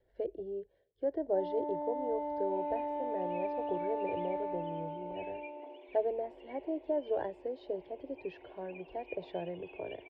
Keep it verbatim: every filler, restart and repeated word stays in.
فعی یاد واژه ایگو میفته و بحث معنیت و غرور معمار رو به میون میاره و به نصیحت یکی از رؤسای شرکتی که توش کار میکرد اشاره میکنه.